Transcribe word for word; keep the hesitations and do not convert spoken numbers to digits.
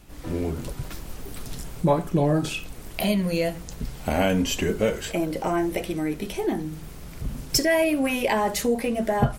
More. Mike Lawrence. Anne Weir. And Stuart Burks. And I'm Vicky Marie Buchanan. Today we are talking about